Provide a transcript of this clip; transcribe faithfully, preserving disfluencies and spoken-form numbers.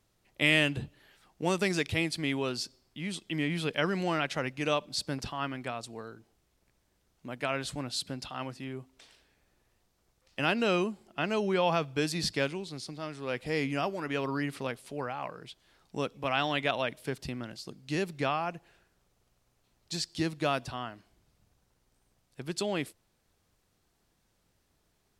And one of the things that came to me was, usually, you know, usually every morning I try to get up and spend time in God's Word. I'm like, God, I just want to spend time with you. And I know, I know we all have busy schedules, and sometimes we're like, hey, you know, I want to be able to read for like four hours. Look, but I only got like fifteen minutes. Look, give God, just give God time. If it's only